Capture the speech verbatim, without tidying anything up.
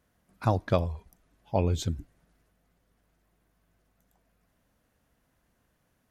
Alcoholism.